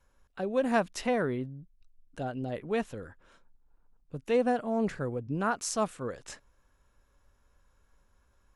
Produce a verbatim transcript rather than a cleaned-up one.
I would have tarried that night with her, but they that owned her would not suffer it.